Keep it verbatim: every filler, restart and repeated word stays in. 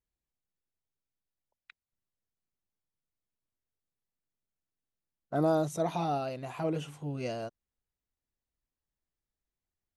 انا الصراحه يعني هحاول اشوفه.